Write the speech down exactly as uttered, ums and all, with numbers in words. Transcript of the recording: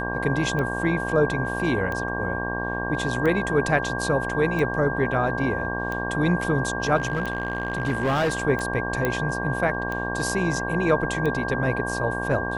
a condition of free-floating fear, as it were, which is ready to attach itself to any appropriate idea, to influence judgment, to give rise to expectations, in fact, to seize any opportunity to make itself felt.